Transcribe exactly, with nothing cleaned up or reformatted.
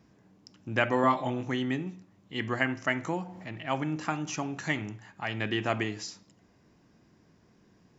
Deborah Ong Hui Min, Abraham Frankel and Alvin Tan Cheong Kheng are in the database